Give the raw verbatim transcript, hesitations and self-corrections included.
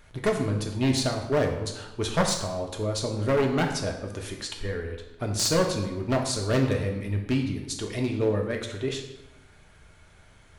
The government of New South Wales was hostile to us on the very matter of the fixed period, and certainly would not surrender him in obedience to any law of extradition.